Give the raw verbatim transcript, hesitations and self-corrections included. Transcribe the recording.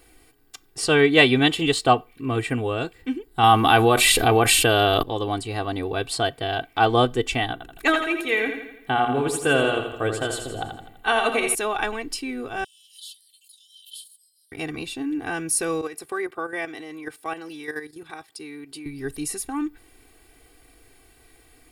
So yeah, you mentioned your stop motion work. Mm-hmm. Um, I watched I watched uh, all the ones you have on your website. There, I love the Champ. Oh, thank you. Uh, what was the process for that? Uh, okay, so I went to uh, animation. Um, so it's a four-year program, and in your final year, you have to do your thesis film.